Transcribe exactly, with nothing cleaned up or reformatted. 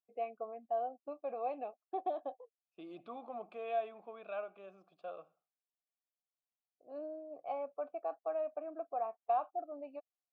te han comentado, súper bueno. Sí, ¿y tú como qué hay un hobby raro que hayas escuchado? Mm, eh, por si acá, por por ejemplo, por acá, por donde yo